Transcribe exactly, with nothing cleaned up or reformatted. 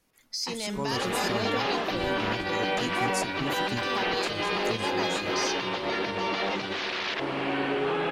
Sin embargo,